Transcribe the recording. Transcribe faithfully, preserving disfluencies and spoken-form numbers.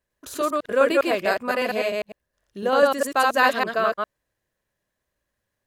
सोडून रडी खेळटात मरे हे. लज दिसपाक जाय हांकां.